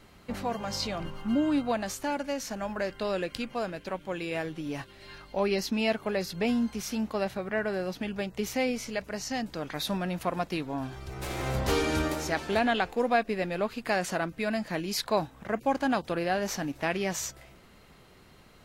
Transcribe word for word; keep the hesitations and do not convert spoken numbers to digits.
Información. Muy buenas tardes a nombre de todo el equipo de Metrópoli al Día. Hoy es miércoles veinticinco de febrero de dos mil veintiséis y le presento el resumen informativo. Se aplana la curva epidemiológica de sarampión en Jalisco, reportan autoridades sanitarias.